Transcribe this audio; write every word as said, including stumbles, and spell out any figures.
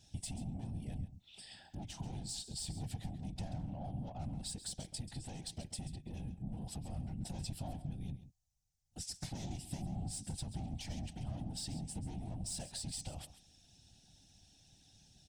eighteen million, which was significantly down on what analysts expected, because they expected uh, north of one hundred thirty-five million. There's clearly things that are being changed behind the scenes, the really unsexy stuff.